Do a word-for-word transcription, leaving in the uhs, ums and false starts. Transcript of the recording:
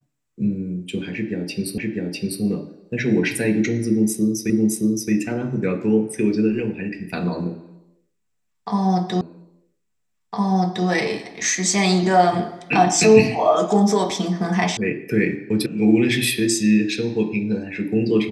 嗯，就还是比较轻松是比较轻松的。但是我是在一个中资公司，所以公司所以加班会比较多，所以我觉得任务还是挺繁忙的。哦，对，哦，对，实现一个呃生活工作平衡还是。对对，我觉得无论是学习、生活平衡还是工作上。